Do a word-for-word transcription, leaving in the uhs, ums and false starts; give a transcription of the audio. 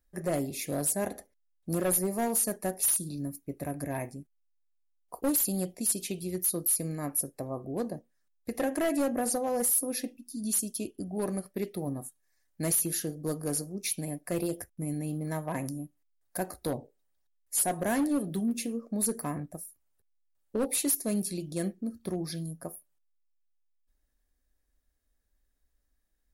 Когда еще азарт не развивался так сильно в Петрограде. К осени тысяча девятьсот семнадцатого года в Петрограде образовалось свыше пятидесяти игорных притонов, носивших благозвучные корректные наименования, как то «Собрание вдумчивых музыкантов», «Общество интеллигентных тружеников»,